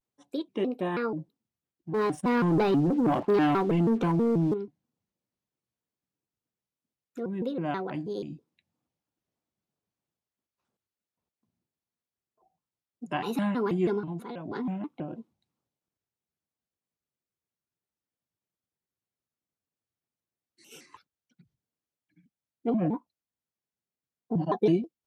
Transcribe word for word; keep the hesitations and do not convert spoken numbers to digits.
tiết trên cao, và sao đầy nước ngọt ngào bên trong. Tôi không biết là quả gì. Tại sao quả dừa mà không phải là quả khác rồi? Đúng rồi đó. Không hợp lý.